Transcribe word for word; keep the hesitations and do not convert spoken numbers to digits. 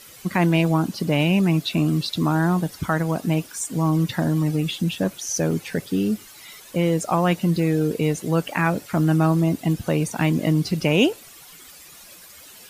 think I may want today may change tomorrow. That's part of what makes long-term relationships so tricky, is all I can do is look out from the moment and place I'm in today